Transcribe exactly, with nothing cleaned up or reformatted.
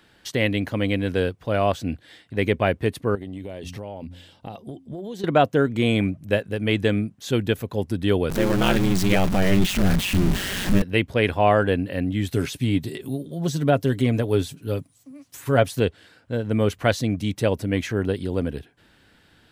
standing coming into the playoffs, and they get by Pittsburgh, and you guys draw them. Uh, what was it about their game that, that made them so difficult to deal with? They were not an easy out by any stretch. And they played hard and, and used their speed. What was it about their game that was uh, perhaps the uh, the most pressing detail to make sure that you limited?